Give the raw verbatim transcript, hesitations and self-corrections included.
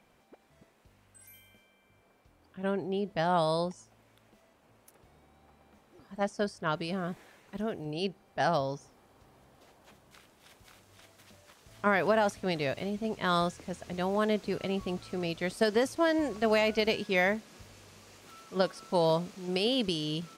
I don't need bells. Oh, that's so snobby, huh? I don't need bells. All right, what else can we do? Anything else? Because I don't want to do anything too major. So this one, the way I did it here, looks cool. Maybe